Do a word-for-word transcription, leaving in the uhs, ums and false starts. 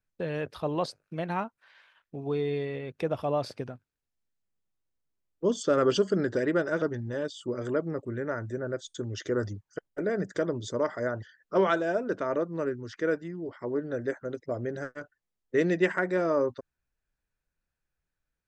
آه، اتخلصت منها وكده خلاص كده. بص، انا بشوف ان تقريبا اغلب الناس واغلبنا كلنا عندنا نفس المشكله دي. خلينا نتكلم بصراحه يعني، او على الاقل تعرضنا للمشكله دي وحاولنا ان احنا نطلع منها، لان دي حاجه